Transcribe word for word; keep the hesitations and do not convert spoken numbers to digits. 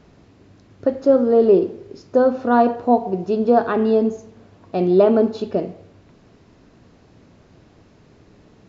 Pecel Lele Stir Fry pork with ginger onions and Lemon Chicken